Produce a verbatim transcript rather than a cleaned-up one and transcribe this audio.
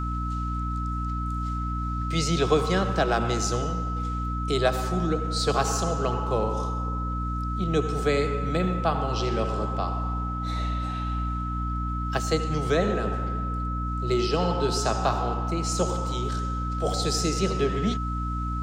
Puis il revient à la maison et la foule se rassemble encore. Ils ne pouvaient même pas manger leur repas. À cette nouvelle, les gens de sa parenté sortirent pour se saisir de lui.